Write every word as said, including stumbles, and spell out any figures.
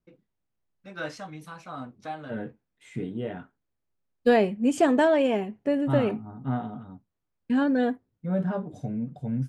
那个橡皮擦上沾了血液啊。对，你想到了耶，对对啊对。啊啊啊啊！然后呢？因为它红红